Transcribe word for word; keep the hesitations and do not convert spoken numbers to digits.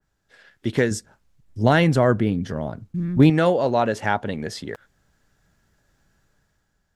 because lines are being drawn. Mm-hmm. We know a lot is happening this year.